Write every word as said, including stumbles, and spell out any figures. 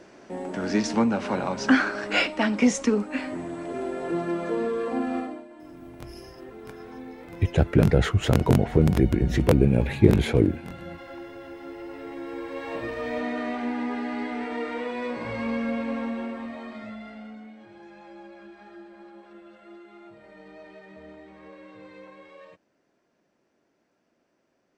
Du siehst wundervoll aus. Ach, dankest du. Estas plantas usan como fuente principal de energía el sol.